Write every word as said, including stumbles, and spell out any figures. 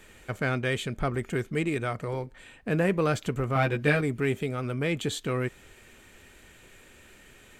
Our foundation, public truth media dot org, enable us to provide a daily briefing on the major stories